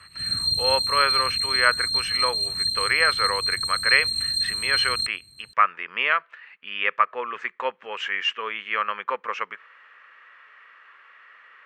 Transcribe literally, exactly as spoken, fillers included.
Ο πρόεδρος του Ιατρικού Συλλόγου Βικτορίας, Ρόντρικ Μακρέ, σημείωσε ότι η πανδημία, η επακόλουθη κόπωση στο υγειονομικό προσωπικό